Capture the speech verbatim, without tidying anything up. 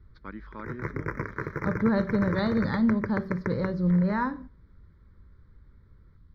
Was war die Frage jetzt noch? Ob du halt generell den Eindruck hast, dass wir eher so mehr